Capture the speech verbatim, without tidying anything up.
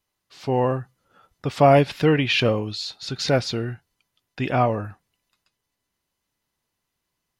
For "The Five Thirty Show"'s successor, "The Hour".